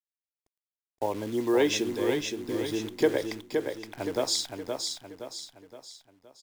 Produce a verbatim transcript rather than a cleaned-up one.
On Enumeration Day, he was in Quebec, Quebec, and thus, and thus, and thus, and thus, and thus.